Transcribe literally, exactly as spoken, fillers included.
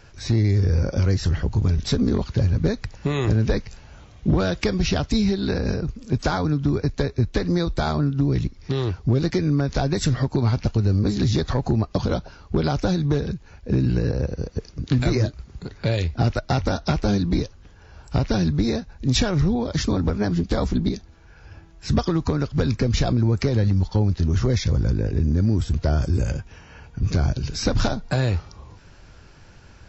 سي رئيس الحكومة تسمي وقتها أنذاك أنذاك وكان باش يعطيه التعاون التنمية والتعاون الدولي، ولكن ما تعدتش الحكومة حتى قدام المجلس، جات حكومة أخرى ولا أعطاه البيئة، أعطاه البيئة أعطاه البيئة نشرح هو شنو البرنامج نتاعو في البيئة. سبق له كون قبل كان باش يعمل وكالة لمقاومة الوشواشة ولا الناموس نتاع نتاع السبخة.